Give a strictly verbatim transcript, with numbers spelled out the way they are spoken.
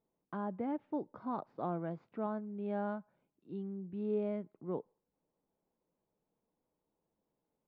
are there food courts or restaurant near Imbiah Road